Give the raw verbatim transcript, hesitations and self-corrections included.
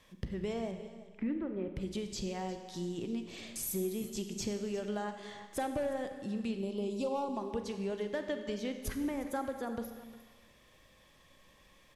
Pebe Gundone Peju Cheaki in Siri Jigchegu Yorla Zamba Imbi Nele Yawa Mambuji Yore that of the Chame Zamba Zamba